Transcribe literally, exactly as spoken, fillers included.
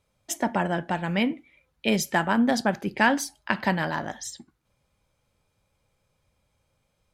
Aquesta part del parament és de bandes verticals acanalades.